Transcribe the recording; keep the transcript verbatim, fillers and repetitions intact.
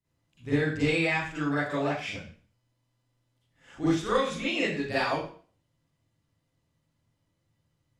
their day after recollection, which throws me into doubt.